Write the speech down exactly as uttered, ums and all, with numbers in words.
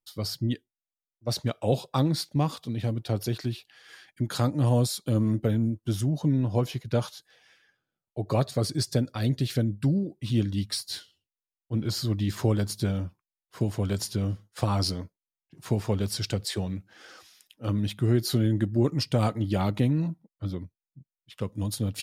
was mir, was mir auch Angst macht. Und ich habe tatsächlich im Krankenhaus ähm, bei den Besuchen häufig gedacht, oh Gott, was ist denn eigentlich, wenn du hier liegst? Und ist so die vorletzte, vorvorletzte Phase, vorvorletzte Station. Ähm, ich gehöre zu den geburtenstarken Jahrgängen, also ich glaube neunzehnhundertvierundvierzig